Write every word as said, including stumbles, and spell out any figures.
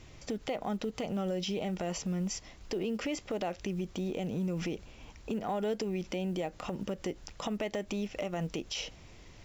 to tap onto technology investments to increase productivity and innovate in order to retain their competi- competitive advantage.